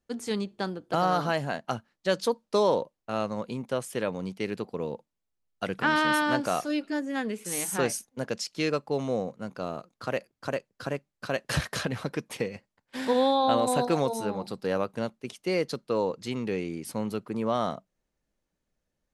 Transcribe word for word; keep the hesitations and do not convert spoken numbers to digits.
宇宙に行ったんだったかああ、はな。いはい。あ、じゃあちょっと、あの、インターステラーも似てるところあるかもしれないです。なああ、んか、そういう感じなんですね。はい。そうです。なんか地球がこうもう、なんか、枯れ、枯れ、枯れ、枯れ、枯れまくって、あの、作物もおー。ちょっとやばくなってきて、ちょっと人類存続には、